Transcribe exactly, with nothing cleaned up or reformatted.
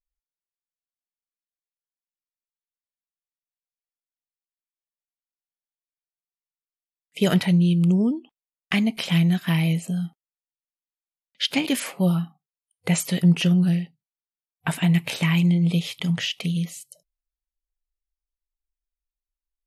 Wir unternehmen nun eine kleine Reise. Stell dir vor, dass du im Dschungel auf einer kleinen Lichtung stehst.